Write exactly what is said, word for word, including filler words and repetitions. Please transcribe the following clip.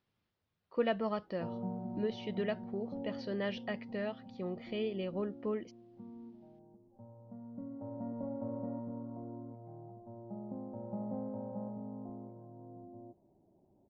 Collaborateurs: Monsieur Delacour, personnages acteurs qui ont créé les rôles Paul